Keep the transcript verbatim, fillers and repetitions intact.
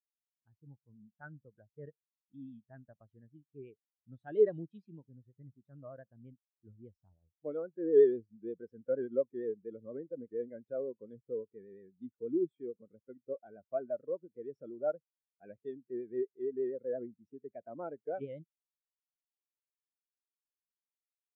hacemos con tanto placer y tanta pasión. Así que nos alegra muchísimo que nos estén escuchando ahora también los días sábados. Bueno, antes de, de presentar el bloque de los noventa, me quedé enganchado con esto que dijo Lucio con respecto a la falda rock. Quería saludar a la gente de L R A veintisiete Catamarca. Bien.